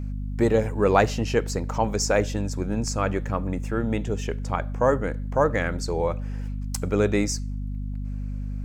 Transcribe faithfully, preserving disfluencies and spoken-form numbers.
better relationships and conversations with inside your company through mentorship type program, programs or abilities,